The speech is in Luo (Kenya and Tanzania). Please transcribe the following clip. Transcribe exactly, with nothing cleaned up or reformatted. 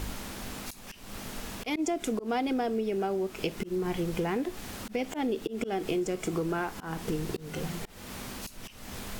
En jatugo mane mamiyo mawuok e piny mar England? Bethany England en jatugo ma a piny England.